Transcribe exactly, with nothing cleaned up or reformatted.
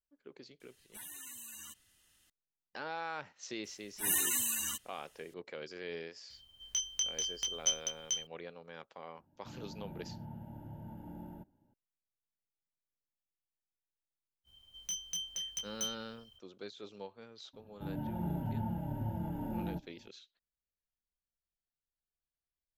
Creo que sí, creo que sí. Ah, sí, sí, sí, sí. Ah, te digo que a veces, a veces la memoria no me da para pa los nombres. Ah, tus besos mojas como la lluvia. Unos besos.